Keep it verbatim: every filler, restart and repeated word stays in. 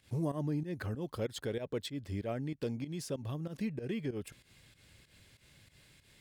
હું આ મહિને ઘણો ખર્ચ કર્યા પછી ધિરાણની તંગીની સંભાવનાથી ડરી ગયો છું.